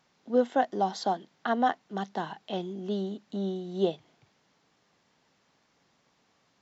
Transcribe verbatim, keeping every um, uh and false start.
Wilfed Lawson Ahmad Mattar and Lee Yi Shyan